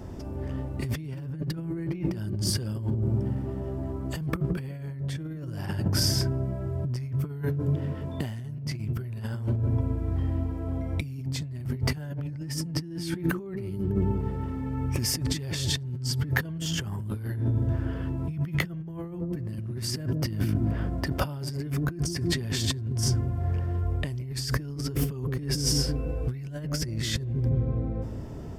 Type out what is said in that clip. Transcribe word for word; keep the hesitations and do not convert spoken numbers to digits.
if you haven't already done so, and prepare to relax deeper and deeper now. Each and every time you listen to this recording, the suggestions become stronger. You become more open and receptive to positive, good suggestions, and your skills of focus, relaxation,